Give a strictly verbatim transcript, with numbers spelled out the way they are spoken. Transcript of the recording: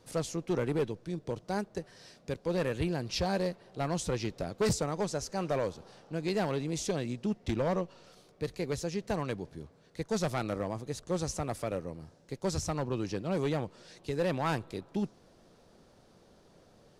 Infrastruttura, ripeto, più importante per poter rilanciare la nostra città. Questa è una cosa scandalosa. Noi chiediamo le dimissioni di tutti loro perché questa città non ne può più. Che cosa fanno a Roma? Che cosa stanno a fare a Roma? Che cosa stanno producendo? Noi vogliamo, chiederemo anche tutti